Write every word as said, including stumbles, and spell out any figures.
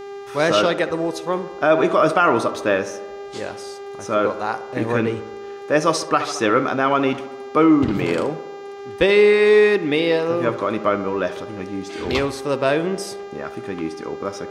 Where so, should I get the water from? Uh, we've got those barrels upstairs. Yes, I so forgot that already. Can, there's our splash serum, and now I need bone meal. Bone meal. I don't think I've got any bone meal left. I think I used it all. Meals for the bones? Yeah, I think I used it all, but that's okay.